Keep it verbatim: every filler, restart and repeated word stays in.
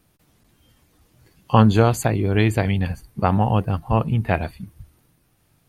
آنجا سیارهی زمین است و ما آدمها این طرفیم.